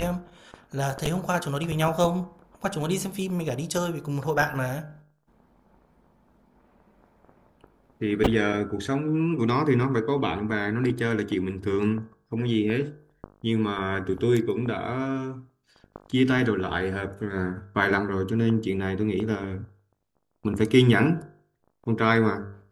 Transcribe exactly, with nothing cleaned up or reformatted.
em là thấy hôm qua chúng nó đi với nhau không? Hôm qua chúng nó đi xem phim với cả đi chơi với cùng một hội bạn mà. Thì bây giờ cuộc sống của nó thì nó phải có bạn bè, nó đi chơi là chuyện bình thường, không có gì hết. Nhưng mà tụi tôi cũng đã chia tay rồi lại hợp là vài lần rồi, cho nên chuyện này tôi nghĩ là mình phải kiên nhẫn, con trai mà.